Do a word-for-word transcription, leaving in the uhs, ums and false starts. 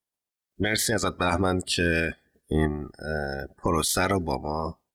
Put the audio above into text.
مرسی ازت بهمن که این پروسه رو با ما